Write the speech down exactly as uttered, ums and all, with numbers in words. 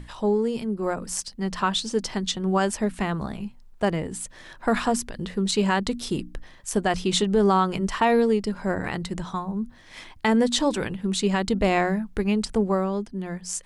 Wholly engrossed, Natasha's attention was her family, that is, her husband whom she had to keep so that he should belong entirely to her and to the home, and the children whom she had to bear, bring into the world, nurse,